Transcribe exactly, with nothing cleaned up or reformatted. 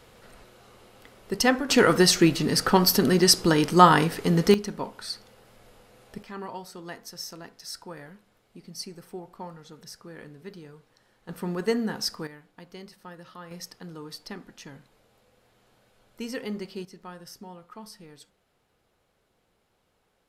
The temperature of this region is constantly displayed live in the data box. The camera also lets us select a square. You can see the four corners of the square in the video, and from within that square identify the highest and lowest temperature. These are indicated by the smaller crosshairs.